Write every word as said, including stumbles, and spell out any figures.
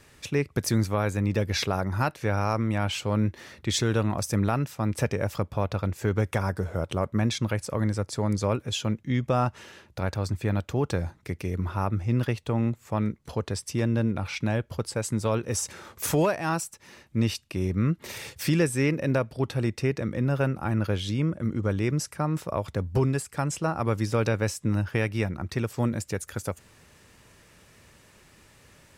schlägt bzw. niedergeschlagen hat. Wir haben ja schon die Schilderung aus dem Land von Z D F-Reporterin Phoebe Gar gehört. Laut Menschenrechtsorganisationen soll es schon über dreitausendvierhundert Tote gegeben haben. Hinrichtungen von Protestierenden nach Schnellprozessen soll es vorerst nicht geben. Viele sehen in der Brutalität im Inneren ein Regime im Überlebenskampf, auch der Bundeskanzler. Aber wie soll der Westen reagieren? Am Telefon ist jetzt Christoph